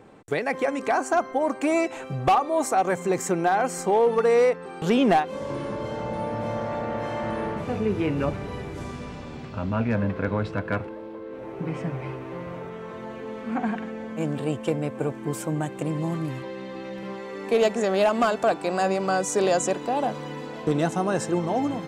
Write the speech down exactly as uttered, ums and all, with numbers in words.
Ven aquí a mi casa porque vamos a reflexionar sobre Rina. ¿Estás leyendo? Amalia me entregó esta carta. Bésame. Enrique me propuso matrimonio. Quería que se viera mal para que nadie más se le acercara. Tenía fama de ser un ogro.